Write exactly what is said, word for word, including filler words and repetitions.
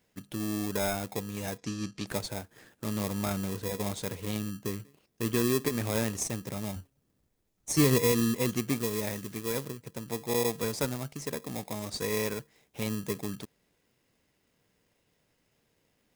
cultura, comida típica, o sea, lo normal, me gustaría conocer gente. Entonces yo digo que mejor en el centro, ¿no? Sí, el, el, el típico viaje, el típico viaje, porque tampoco, pues, o sea, nada más quisiera como conocer gente, cultura.